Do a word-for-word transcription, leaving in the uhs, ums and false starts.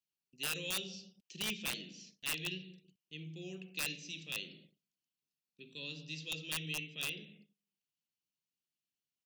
there was three files. I will import calci file because this was my main file.